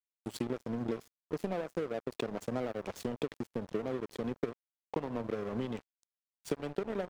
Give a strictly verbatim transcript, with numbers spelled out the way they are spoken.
sus siglas en inglés, es una base de datos que almacena la relación que existe entre una dirección I P con un nombre de dominio. Se inventó en el año